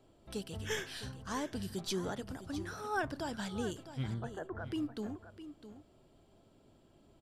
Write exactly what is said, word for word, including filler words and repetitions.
Okay, okay, okay. I pergi kerja, ada penat-penat. Lepas tu I balik. Lepas I buka pintu, pintu